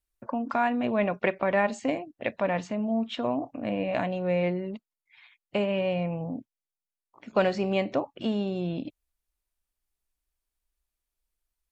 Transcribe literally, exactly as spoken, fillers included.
con calma y bueno, prepararse, prepararse mucho eh, a nivel em, de conocimiento y